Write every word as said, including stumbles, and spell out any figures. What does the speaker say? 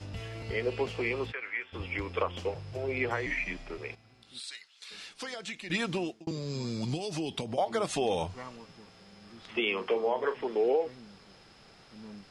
E ainda possuímos serviços de ultrassom e raio-x também. Sim. Foi adquirido um novo tomógrafo? Sim, um tomógrafo novo.